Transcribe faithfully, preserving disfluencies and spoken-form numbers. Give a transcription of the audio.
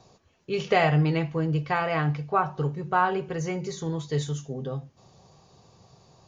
Il termine può indicare anche quattro o più pali presenti su uno stesso scudo.